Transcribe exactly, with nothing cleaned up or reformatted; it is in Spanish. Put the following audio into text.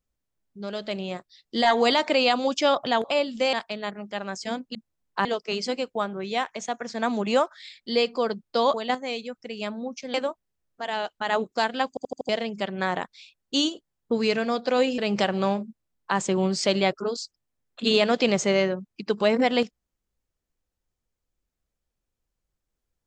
No lo tenía. La abuela creía mucho, la, él de en la reencarnación, a lo que hizo que cuando ella, esa persona murió, le cortó, las abuelas de ellos creían mucho en el dedo para, para buscarla como que reencarnara. Y tuvieron otro hijo y reencarnó a según Celia Cruz, y ella no tiene ese dedo. Y tú puedes ver la